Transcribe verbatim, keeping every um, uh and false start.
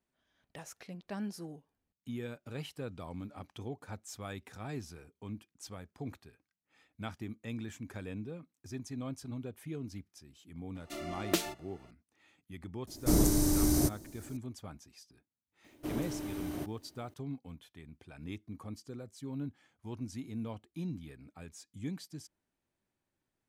Das klingt dann so. Ihr rechter Daumenabdruck hat zwei Kreise und zwei Punkte. Nach dem englischen Kalender sind Sie neunzehnhundertvierundsiebzig im Monat Mai geboren. Ihr Geburtstag ist Samstag, der fünfundzwanzigste Gemäß Ihrem Geburtsdatum und den Planetenkonstellationen wurden Sie in Nordindien als jüngstes